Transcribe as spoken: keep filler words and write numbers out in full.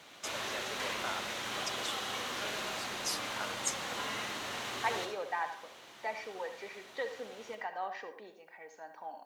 他也有大腿，但是我就是这次明显感到手臂已经开始酸痛了。